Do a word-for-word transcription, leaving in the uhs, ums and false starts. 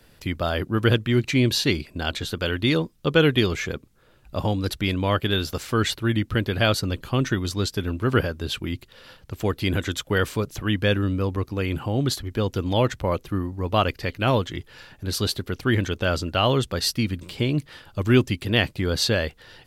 To you by Riverhead Buick G M C. Not just a better deal, a better dealership. A home that's being marketed as the first three D printed house in the country was listed in Riverhead this week. The fourteen hundred square foot, three-bedroom Millbrook Lane home is to be built in large part through robotic technology and is listed for three hundred thousand dollars by Stephen King of Realty Connect U S A.